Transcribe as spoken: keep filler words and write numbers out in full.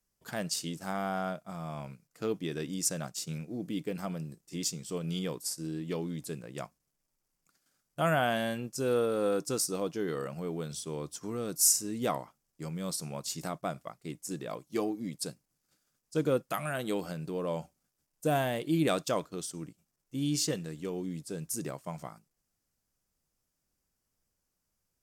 看其他嗯科别的医生啊，请务必跟他们提醒说你有吃忧郁症的药。当然这这时候就有人会问说，除了吃药啊，有没有什么其他办法可以治疗忧郁症？这个当然有很多咯，在医疗教科书里，第一线的忧郁症治疗方法